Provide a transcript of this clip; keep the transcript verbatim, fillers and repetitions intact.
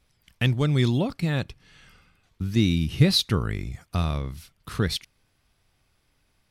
And when we look at the history of Christianity,